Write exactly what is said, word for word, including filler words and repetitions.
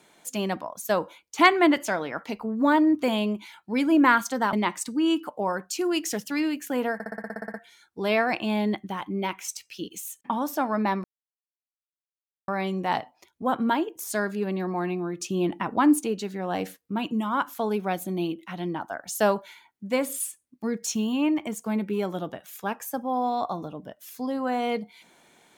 sustainable. So ten minutes earlier, pick one thing, really master that next week or two weeks or three weeks later, layer in that next piece. Also remember that what might serve you in your morning routine at one stage of your life might not fully resonate at another. So this routine is going to be a little bit flexible, a little bit fluid.